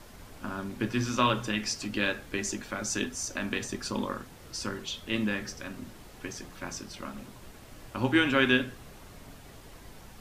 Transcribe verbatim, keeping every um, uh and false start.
Um, but this is all it takes to get basic facets and basic Solr search indexed and basic facets running. I hope you enjoyed it.